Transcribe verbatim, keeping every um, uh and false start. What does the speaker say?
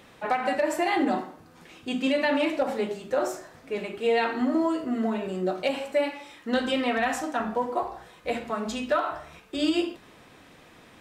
La parte trasera no. Y tiene también estos flequitos que le queda muy muy lindo. Este no tiene brazo tampoco, es ponchito y